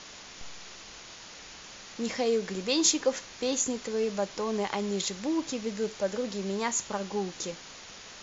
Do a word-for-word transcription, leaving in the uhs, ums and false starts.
Михаил Гребенщиков, песни твои батоны, они же булки ведут, подруги меня с прогулки.